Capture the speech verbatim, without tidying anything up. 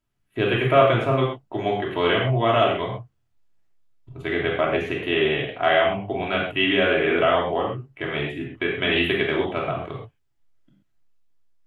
Fíjate que estaba pensando como que podríamos jugar algo. No sé qué te parece que hagamos como una trivia de Dragon Ball que me dijiste, me dijiste que te gusta tanto.